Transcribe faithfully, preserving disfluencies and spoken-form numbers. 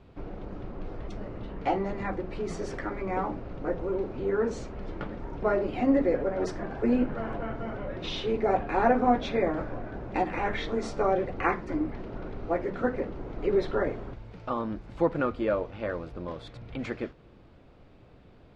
and then have the pieces coming out like little ears. By the end of it, when it was complete, she got out of our chair and actually started acting like a cricket. It was great. Um, for Pinocchio, hair was the most intricate